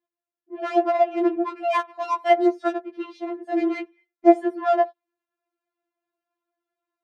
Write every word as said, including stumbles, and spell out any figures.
Library and employee application certifications and this is one of